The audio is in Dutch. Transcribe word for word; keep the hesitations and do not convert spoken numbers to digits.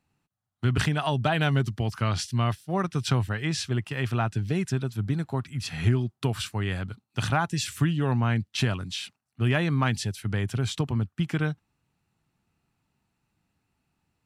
We beginnen al bijna met de podcast, maar voordat het zover is, wil ik je even laten weten dat we binnenkort iets heel tofs voor je hebben. De gratis Free Your Mind Challenge. Wil jij je mindset verbeteren, stoppen met piekeren